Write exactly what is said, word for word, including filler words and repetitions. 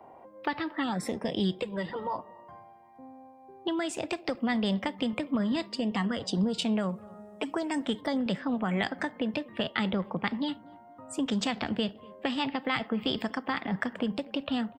và tham khảo sự gợi ý từ người hâm mộ. Nhưng Mây sẽ tiếp tục mang đến các tin tức mới nhất trên tám bảy chín mươi Channel. Đừng quên đăng ký kênh để không bỏ lỡ các tin tức về idol của bạn nhé. Xin kính chào tạm biệt và hẹn gặp lại quý vị và các bạn ở các tin tức tiếp theo.